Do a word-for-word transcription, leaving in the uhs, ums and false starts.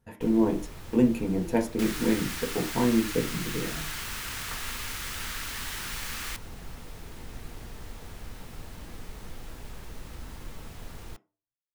left and right, blinking and testing its wings before finally taking to the air.